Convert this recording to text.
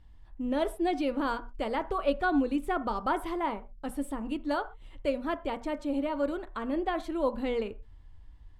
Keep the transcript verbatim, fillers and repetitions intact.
नर्सनं जेव्हा त्याला तो एका मुलीचा बाबा झालाय असं सांगितलं तेव्हा त्याच्या चेहऱ्यावरून आनंदाश्रू ओघळले.